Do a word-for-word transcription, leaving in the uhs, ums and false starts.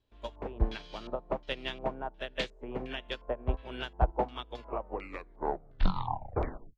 Opina, cuando todos tenían una teresina, yo tenía una Tacoma con clavo en la cama.